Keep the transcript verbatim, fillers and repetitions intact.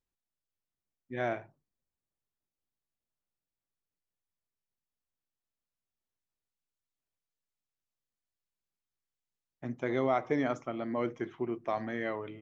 يا انت جوعتني اصلا لما قلت الفول والطعميه